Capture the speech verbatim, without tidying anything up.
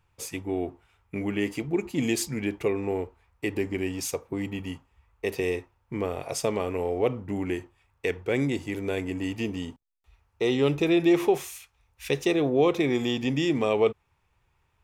sigo nguleki ɓurki lesɗude tolno e degré sappo e ɗiɗi ete ma asamano waddule e bange hirnange leydi ndi e yontere nde fof feccere wotere leydi ndi ma wad